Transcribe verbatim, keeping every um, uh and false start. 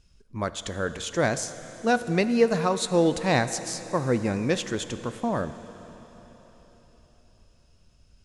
much to her distress, left many of the household tasks for her young mistress to perform.